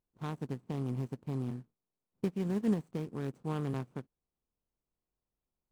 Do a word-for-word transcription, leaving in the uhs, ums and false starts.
positive thing in his opinion. If you live in a state where it's warm enough for